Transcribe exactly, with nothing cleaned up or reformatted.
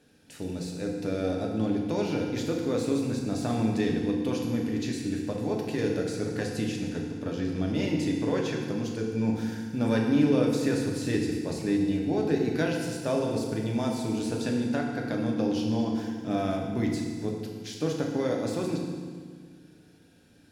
Mindfulness — это одно ли то же? И что такое осознанность на самом деле? Вот то, что мы перечислили в подводке, так саркастично, как бы про жизнь в моменте и прочее, потому что это, ну, наводнило все соцсети в последние годы и, кажется, стало восприниматься уже совсем не так, как оно должно э, быть. Вот что ж такое осознанность?